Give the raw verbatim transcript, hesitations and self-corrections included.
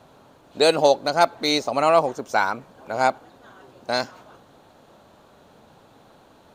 เดือนหกนะครับปีสองพันห้าร้อยหกสิบสามนะครับนะ